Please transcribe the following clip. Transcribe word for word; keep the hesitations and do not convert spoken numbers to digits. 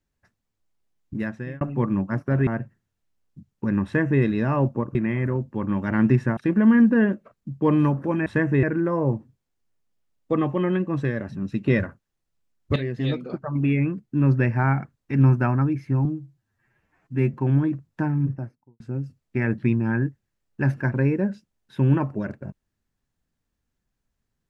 ya sea por no gastar, pues no sé, fidelidad o por dinero, por no garantizar, simplemente por no ponerse fidello, por no ponerlo en consideración siquiera. Pero yo siento que eso Entiendo. también nos deja, eh, nos da una visión de cómo hay tantas cosas que al final las carreras son una puerta.